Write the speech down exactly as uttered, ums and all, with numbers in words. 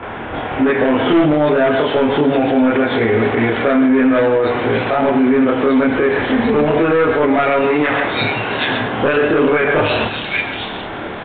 de consumo, de alto consumo, como es la que, que están viviendo, estamos viviendo actualmente, ¿cómo se debe formar a un niño? ¿Cuál es el reto?